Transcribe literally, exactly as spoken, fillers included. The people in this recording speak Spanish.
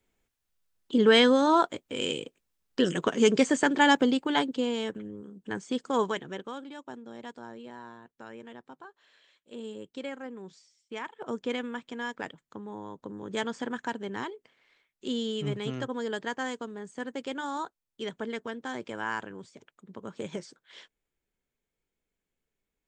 Y luego, eh, claro, cu- ¿en qué se centra la película? En que mm, Francisco, bueno, Bergoglio, cuando era todavía, todavía no era papa, eh, quiere renunciar o quiere más que nada, claro, como, como ya no ser más cardenal. Y Benedicto Ujú. como que lo trata de convencer de que no, y después le cuenta de que va a renunciar. Un poco que es eso.